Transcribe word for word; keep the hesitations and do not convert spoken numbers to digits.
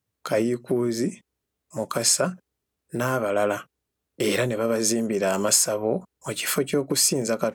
Kayikuuzi, Mukasa n'abalala era ne babazimbira amasabo mu kifo ky'okusinza Katonda.